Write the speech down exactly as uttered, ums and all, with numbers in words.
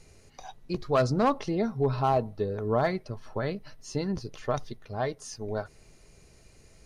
It was not clear who had the right-of-way since the traffic lights were